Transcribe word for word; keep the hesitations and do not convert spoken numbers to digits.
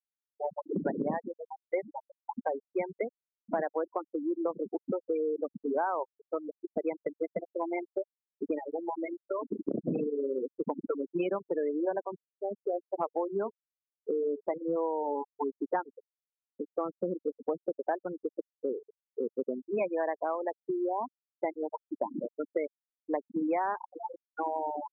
la municipalidad tiene que hacer la respuesta vigente para poder conseguir los recursos de los privados, que son los que estarían pendientes en este momento y que en algún momento eh, se comprometieron, pero debido a la consistencia de estos apoyos eh, se han ido modificando. Entonces el presupuesto total con el que se eh, pretendía llevar a cabo la actividad se han ido modificando. Entonces la actividad no,